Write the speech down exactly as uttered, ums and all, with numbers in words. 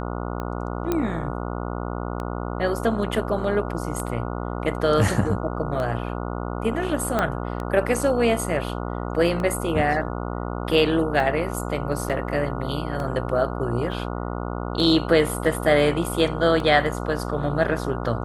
Hmm, Me gusta mucho cómo lo pusiste, que todo se empieza a acomodar. Tienes razón, creo que eso voy a hacer. Voy a investigar qué lugares tengo cerca de mí a donde puedo acudir y pues te estaré diciendo ya después cómo me resultó.